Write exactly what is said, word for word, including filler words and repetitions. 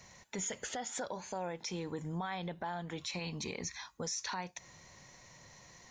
The successor authority with minor boundary changes was titled